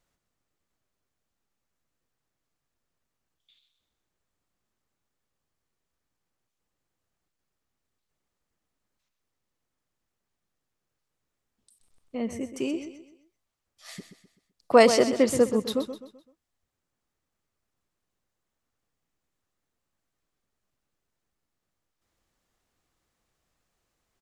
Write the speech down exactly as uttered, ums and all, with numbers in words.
ऐसी चीज। क्वेश्चन फिर से पूछो।